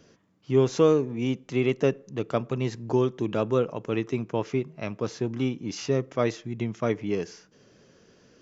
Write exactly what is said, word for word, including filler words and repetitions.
he also reiterated the company's goal to double operating profit and possibly its share price within five years